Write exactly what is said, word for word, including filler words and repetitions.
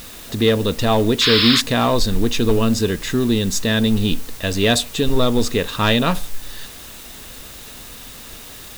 to be able to tell which are these cows and which are the ones that are truly in standing heat. As the estrogen levels get high enough,